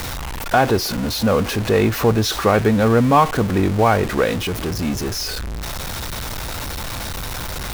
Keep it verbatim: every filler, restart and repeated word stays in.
Addison is known today for describing a remarkably wide range of diseases.